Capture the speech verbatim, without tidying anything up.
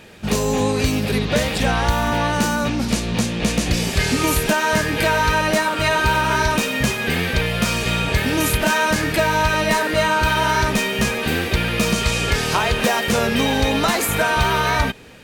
Tu intri pe geam, nu sta în calea mea, nu sta în calea mea. Hai pleacă, nu mai sta.